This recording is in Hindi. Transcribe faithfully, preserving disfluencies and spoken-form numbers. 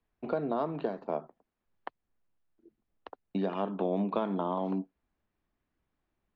उनका नाम क्या था? यार बॉम्ब का नाम।